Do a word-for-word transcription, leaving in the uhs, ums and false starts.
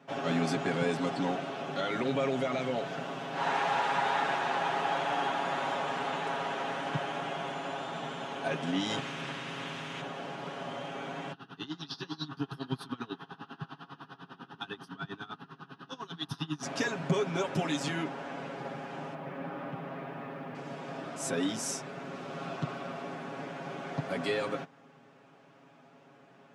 José Pérez maintenant. Un long ballon vers l'avant. Adli. Et il jaillit pour prendre ce ballon. Alex Baena. Oh, la maîtrise. Quel bonheur pour les yeux. Saïs. Aguerd.